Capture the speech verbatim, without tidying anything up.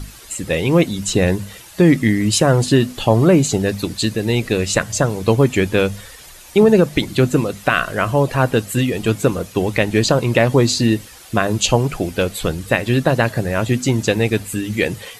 思的，因为以前对于像是同类型的组织的那个想象，我都会觉得因为那个饼就这么大，然后它的资源就这么多，感觉上应该会是蛮冲突的存在，就是大家可能要去竞争那个资源，